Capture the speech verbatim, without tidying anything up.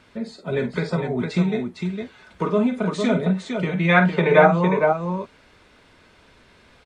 a la empresa Mobu Chile, Chile por dos infracciones, por dos infracciones que habrían generado, generado